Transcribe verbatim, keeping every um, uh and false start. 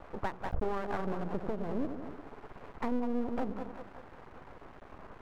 that core element of decision. And then uh,